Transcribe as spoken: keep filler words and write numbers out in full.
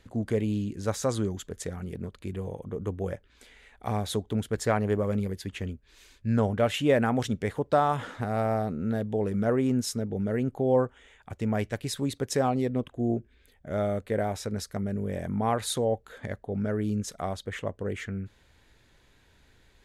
který zasazují speciální jednotky do, do, do boje. A jsou k tomu speciálně vybavený a vycvičený. No, další je námořní pěchota, neboli Marines nebo Marine Corps, a ty mají taky svoji speciální jednotku, která se dneska jmenuje MARSOC, jako Marines a Special Operation.